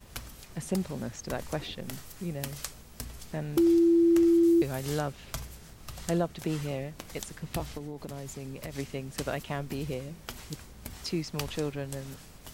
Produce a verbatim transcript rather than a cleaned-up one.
a simpleness to that question, you know. And I love, I love to be here. It's a kerfuffle organising everything so that I can be here with two small children and